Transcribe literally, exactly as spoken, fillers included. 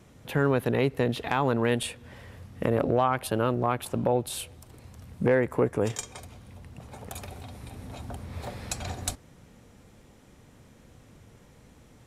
turn with an eighth inch Allen wrench, and it locks and unlocks the bolts very quickly.